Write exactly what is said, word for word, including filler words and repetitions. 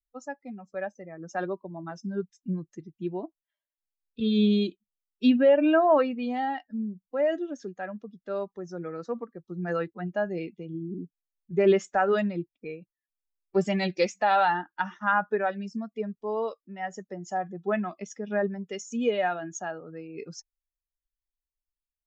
cosa que no fuera cereal, o sea, algo como más nut- nutritivo. Y, y verlo hoy día mm, puede resultar un poquito pues doloroso porque pues me doy cuenta de, del, del estado en el que pues en el que estaba, ajá, pero al mismo tiempo me hace pensar de, bueno, es que realmente sí he avanzado, de, o sea,